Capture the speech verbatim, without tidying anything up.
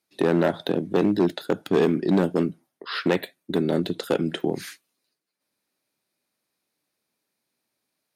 Der nach der Wendeltreppe im Inneren „Schneck“ genannte Treppenturm.